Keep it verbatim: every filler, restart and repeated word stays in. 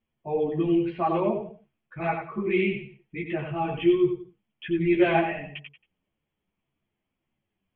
O Lung Salo, Kakuri, Vitahaju, Tuira, and